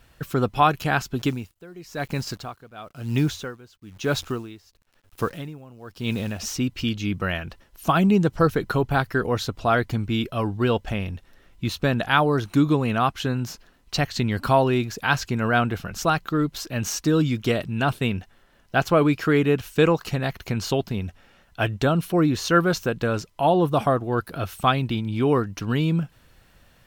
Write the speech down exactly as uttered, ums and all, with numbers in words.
for the podcast, but give me thirty seconds to talk about a new service we just released for anyone working in a C P G brand. Finding the perfect co-packer or supplier can be a real pain. You spend hours Googling options, texting your colleagues, asking around different Slack groups, and still you get nothing. That's why we created Fiddle Connect Consulting, a done-for-you service that does all of the hard work of finding your dream